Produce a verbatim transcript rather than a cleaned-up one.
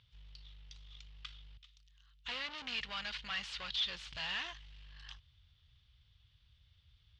I only need one of my swatches there.